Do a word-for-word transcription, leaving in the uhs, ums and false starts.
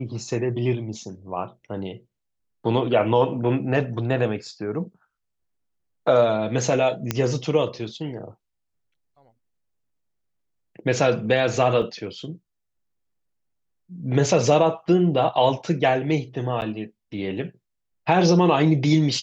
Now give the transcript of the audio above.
hissedebilir misin var. Hani bunu yani no, bu ne bu ne demek istiyorum? Ee, mesela yazı turu atıyorsun ya. Tamam. Mesela beyaz zar atıyorsun. Mesela zar attığında altı gelme ihtimali diyelim. Her zaman aynı değilmiş